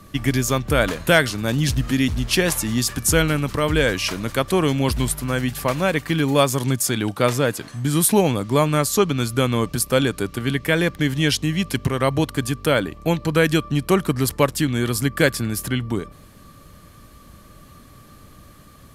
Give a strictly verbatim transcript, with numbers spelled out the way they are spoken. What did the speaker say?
и горизонтали. Также на нижней передней части есть специальная направляющая, на которую можно установить фонарик или лазерный целеуказатель. Безусловно, главная особенность данного пистолета — это великолепный внешний вид и проработка деталей. Он подойдет не только для спортивной и развлекательной стрельбы,